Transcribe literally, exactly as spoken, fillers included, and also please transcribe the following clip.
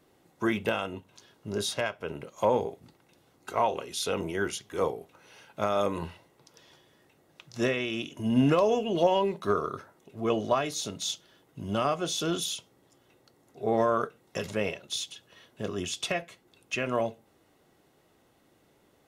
redone. And this happened, oh, golly, some years ago. Um, they no longer will license novices or advanced. It leaves tech, general,